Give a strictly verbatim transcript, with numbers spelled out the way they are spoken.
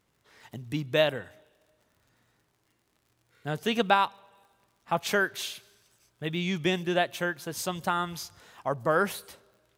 and be better. Now think about how church, maybe you've been to that church that sometimes are birthed